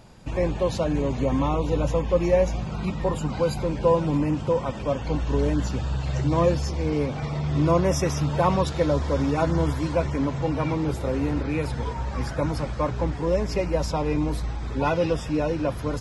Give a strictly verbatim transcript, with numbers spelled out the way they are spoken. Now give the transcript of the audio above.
Atentos a los llamados de las autoridades y por supuesto en todo momento actuar con prudencia. No es, eh, no necesitamos que la autoridad nos diga que no pongamos nuestra vida en riesgo. Necesitamos actuar con prudencia, ya sabemos la velocidad y la fuerza